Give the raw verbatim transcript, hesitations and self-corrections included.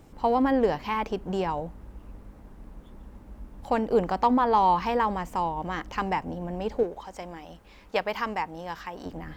เพราะว่ามันเหลือแค่อาทิตย์เดียวคนอื่นก็ต้องมารอให้เรามาซ้อมอะทำแบบนี้มันไม่ถูกเข้าใจไหมอย่าไปทำแบบนี้กับใครอีกนะ